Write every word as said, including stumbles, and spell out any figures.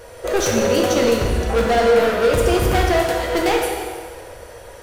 Kashmiri chili with the wastage cutter. The next